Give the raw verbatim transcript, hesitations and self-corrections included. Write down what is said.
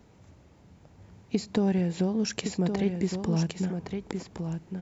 история золушки смотреть бесплатно